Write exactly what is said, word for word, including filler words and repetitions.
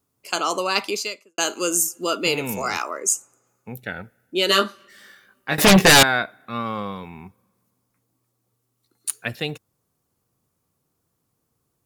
cut all the wacky shit because that was what made mm. it four hours. Okay. You know? I think that, um, I think